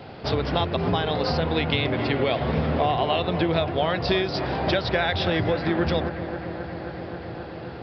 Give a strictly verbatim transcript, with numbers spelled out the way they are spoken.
So it's not the final assembly game, if you will. Uh, a lot of them do have warranties. Jessica actually was the original